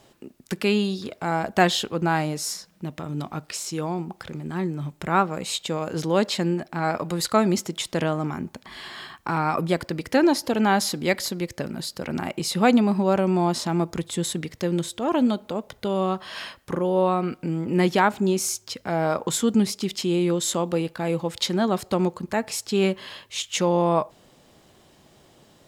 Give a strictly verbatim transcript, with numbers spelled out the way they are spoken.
Такий е, теж одна із, напевно, аксіом кримінального права, що злочин е, обов'язково містить чотири елементи. Е, об'єкт – об'єктивна сторона, суб'єкт – суб'єктивна сторона. І сьогодні ми говоримо саме про цю суб'єктивну сторону, тобто про наявність е, осудності в тієї особи, яка його вчинила, в тому контексті, що